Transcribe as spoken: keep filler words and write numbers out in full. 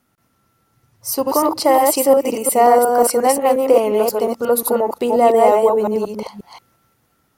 Su concha ha sido utilizada ocasionalmente en los templos como pila de agua bendita.